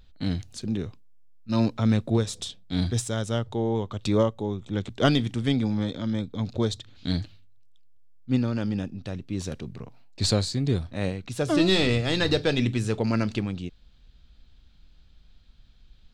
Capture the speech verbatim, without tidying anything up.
mm. si ndio na amequest mm. pesa zako wakati wako kila kitu yani vitu vingi amequest mm. mimi naona mimi nitalipiza tu bro kisasi ndio eh kisasi yenyewe haina haja pia nilipize kwa mwanamke mwingine